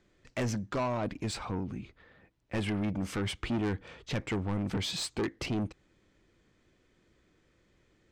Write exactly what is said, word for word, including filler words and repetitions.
as God is holy, as we read in First Peter chapter one, verses thirteen